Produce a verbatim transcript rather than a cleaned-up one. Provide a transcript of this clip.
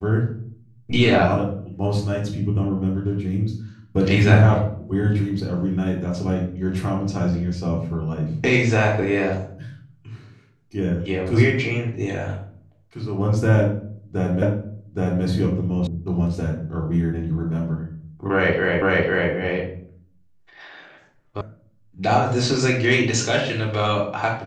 A Yeah, lot of most nights people don't remember their dreams, but if you have exactly. weird dreams every night, that's like you're traumatizing yourself for life. Exactly, yeah. Yeah, Yeah, because weird dreams, yeah. because the ones that that me- that mess you up the most, the ones that are weird and you remember. Right, right, right, right, right. But that this was a great discussion about hypothetical